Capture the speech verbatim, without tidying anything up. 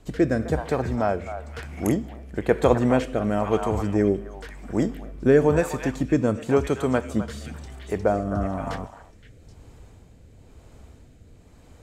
Équipé d'un capteur d'image. Oui. Le capteur d'image permet un retour vidéo. Oui. L'aéronef est équipé d'un pilote automatique. Eh ben...